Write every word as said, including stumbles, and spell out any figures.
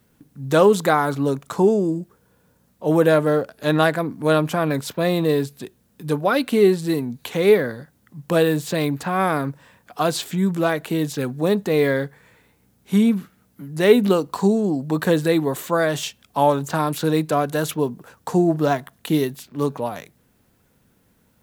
those guys looked cool or whatever. And like I'm, what I'm trying to explain is the, the white kids didn't care, but at the same time, us few black kids that went there, he they looked cool because they were fresh all the time. So they thought that's what cool black kids look like.